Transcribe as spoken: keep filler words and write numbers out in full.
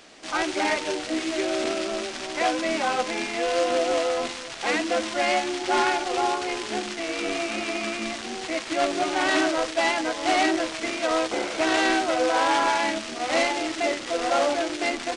I'm glad to see you, tell me I'll be you, and the friends I'm longing to see. If you're from Alabama, Tennessee, or Caroline, any place below the